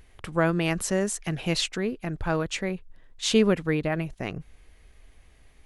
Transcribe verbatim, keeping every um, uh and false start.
romances and history and poetry. She would read anything.